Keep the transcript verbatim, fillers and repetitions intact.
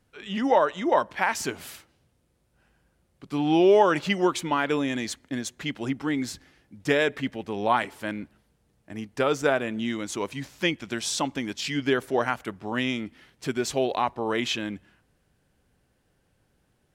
You are, you are passive. But the Lord, he works mightily in his, in his people. He brings dead people to life, and, and he does that in you. And so if you think that there's something that you therefore have to bring to this whole operation,